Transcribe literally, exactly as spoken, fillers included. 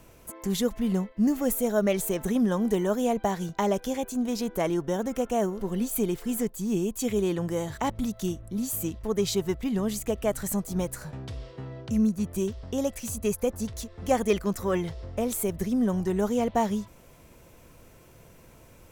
Toujours plus long, nouveau sérum Elseve Dream Long de L'Oréal Paris, à la kératine végétale et au beurre de cacao pour lisser les frisottis et étirer les longueurs. Appliquer, lisser pour des cheveux plus longs jusqu'à quatre centimètres. Humidité, électricité statique, gardez le contrôle. Elseve Dream Long de L'Oréal Paris.